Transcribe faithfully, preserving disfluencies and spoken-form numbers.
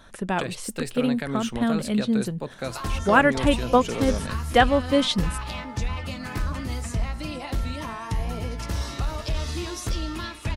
It's about Cześć, reciprocating compound engines and watertight bulkheads, devilfish and...